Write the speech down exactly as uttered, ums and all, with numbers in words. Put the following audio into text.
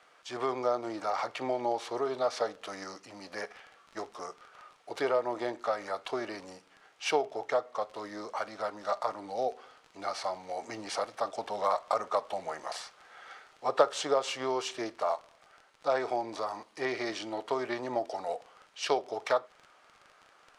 自分が脱いだ履物を揃えなさいという意味で、よくお寺の玄関やトイレに証拠却下という張り紙があるのを皆さんも目にされたことがあるかと思います。私が修行していた大本山永平寺のトイレにもこの証拠却下